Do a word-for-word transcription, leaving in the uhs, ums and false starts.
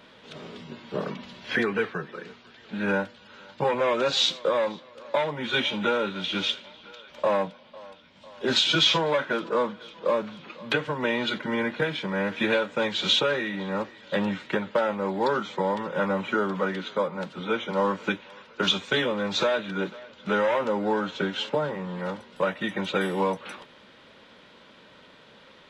uh, feel differently. Yeah. Well, no, that's um, all a musician does is just uh, it's just sort of like a, a, a different means of communication, man. If you have things to say, you know, and you can find the words for them, and I'm sure everybody gets caught in that position, or if the, there's a feeling inside you that there are no words to explain, you know, like you can say, well,